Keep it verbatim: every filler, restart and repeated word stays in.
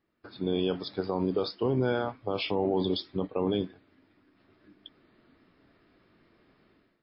я бы сказал, недостойное нашего возраста направление.